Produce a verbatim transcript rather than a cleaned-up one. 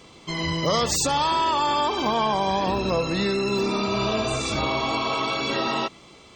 A song of you.